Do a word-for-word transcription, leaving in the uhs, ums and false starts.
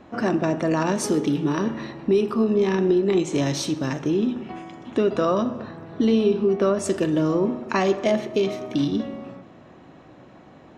ခံပါတလားဆိုဒီမှာမေးခွန်းများမေးနိုင်စရာရှိပါသည်သို့တော့လင်းဟူသောစကားလုံး I F F သည်